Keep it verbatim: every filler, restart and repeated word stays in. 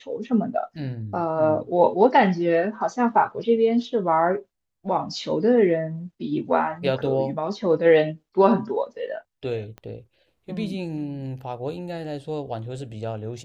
球什么的。嗯，呃，我我感觉好像法国这边是玩网球的人比玩比那较多。个羽毛球的人多很多，对的。对对，因为毕嗯竟法国应该来说网球是比较流行。